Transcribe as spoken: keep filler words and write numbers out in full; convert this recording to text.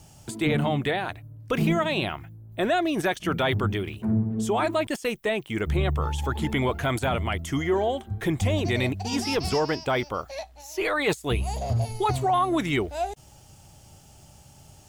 stay-at-home dad. But here I am, and that means extra diaper duty. So I'd like to say thank you to Pampers for keeping what comes out of my two-year-old contained in an easy absorbent diaper. Seriously, what's wrong with you?